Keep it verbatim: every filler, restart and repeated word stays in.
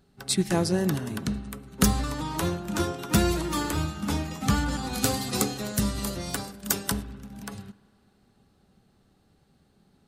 two thousand nine.